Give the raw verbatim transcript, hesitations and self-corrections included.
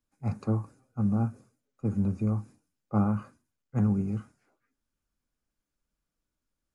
Eto, yma, defnyddio bach yn wir.